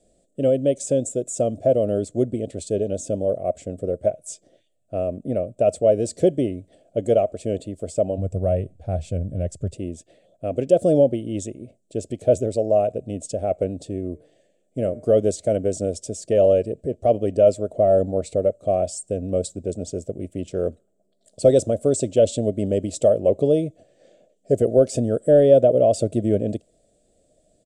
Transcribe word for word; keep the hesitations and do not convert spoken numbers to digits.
you know, it makes sense that some pet owners would be interested in a similar option for their pets. Um, you know, that's why this could be a good opportunity for someone with the right passion and expertise. Uh, but it definitely won't be easy, just because there's a lot that needs to happen to, you know, grow this kind of business, to scale it. It, it probably does require more startup costs than most of the businesses that we feature. So I guess my first suggestion would be maybe start locally. If it works in your area, that would also give you an indication.